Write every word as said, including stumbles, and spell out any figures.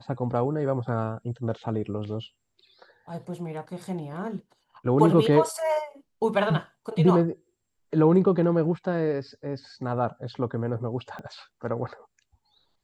se ha comprado una y vamos a intentar salir los dos. Ay, pues mira, qué genial. Lo Pues único que, vimos... eh, Uy, perdona, dime, continúa. di- lo único que no me gusta es, es nadar, es lo que menos me gusta, pero bueno.